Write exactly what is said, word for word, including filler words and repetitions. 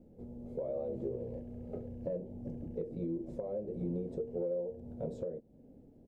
while I'm doing it. And if you find that you need to oil, I'm sorry,